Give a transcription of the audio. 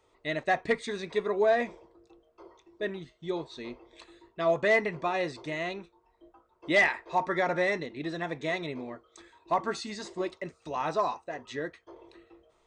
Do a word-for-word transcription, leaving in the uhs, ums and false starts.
And if that picture doesn't give it away, then you'll see. Now, abandoned by his gang. Yeah, Hopper got abandoned. He doesn't have a gang anymore. Hopper sees his flick and flies off. That jerk.